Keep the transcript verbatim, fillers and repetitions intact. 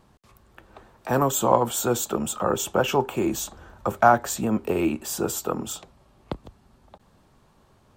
Anosov systems are a special case of axiom A systems.